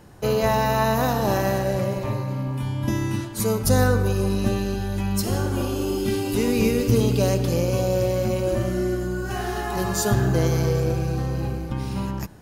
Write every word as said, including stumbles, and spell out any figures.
So tell me, tell me, do you think I can? Then someday